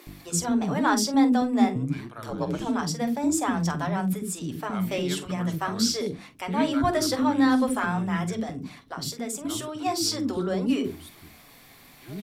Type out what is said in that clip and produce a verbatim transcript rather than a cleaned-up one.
也希望每位老师们都能透过不同老师的分享，找到让自己放飞舒压的方式。感到疑惑的时候呢，不妨拿这本老师的新书《厌世读论语》。